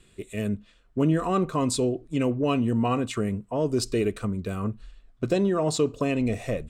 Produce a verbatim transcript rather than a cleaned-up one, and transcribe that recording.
And when you're on console, you know, one, you're monitoring all of this data coming down, but then you're also planning ahead.